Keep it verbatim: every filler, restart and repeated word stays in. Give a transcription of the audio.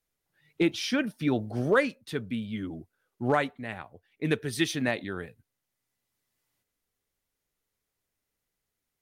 It should feel great to be you right now in the position that you're in.